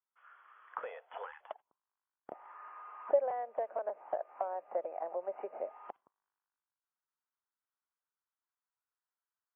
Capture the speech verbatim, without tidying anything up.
Cleared to land. Clear land, Qantas at five thirty, and we'll miss you too.